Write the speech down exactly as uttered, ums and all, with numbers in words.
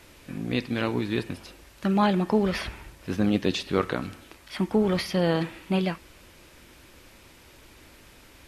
Имеет мировую известность. Ta on maailmakuulus. See знаменитая четверка. See on kuulus neljak.